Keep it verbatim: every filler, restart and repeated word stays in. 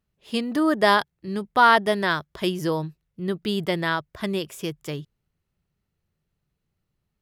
ꯍꯤꯟꯗꯨꯗ ꯅꯨꯄꯥꯗꯅ ꯐꯩꯖꯣꯝ, ꯅꯨꯄꯤꯗꯅ ꯐꯅꯦꯛ ꯁꯦꯠꯆꯩ꯫